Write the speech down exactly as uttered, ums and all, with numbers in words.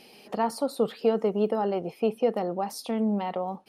El retraso surgió debido al edificio del Western Metal